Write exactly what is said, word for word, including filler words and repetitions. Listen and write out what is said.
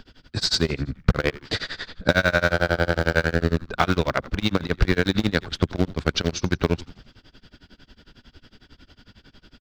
sempre. Eh, allora, prima di aprire le linee, a questo punto facciamo subito lo